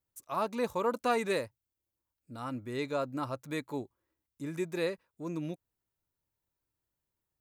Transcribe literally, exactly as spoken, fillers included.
ಆಗ್ಲೇ ಹೊರಡ್ತಾ ಇದೆ. ನಾನ್ ಬೇಗ ಅದ್ನ ಹತ್ಬೇಕು, ಇಲ್ದಿದ್ರೆ ಒಂದ್ ಮುಖ್ಯ